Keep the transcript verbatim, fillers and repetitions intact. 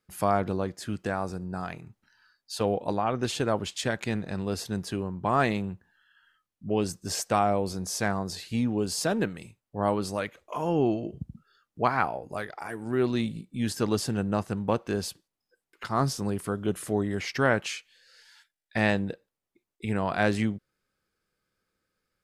five to like two thousand nine. So a lot of the shit I was checking and listening to and buying was the styles and sounds he was sending me, where I was like, oh, wow. Like I really used to listen to nothing but this constantly for a good four year stretch. And, you know, as you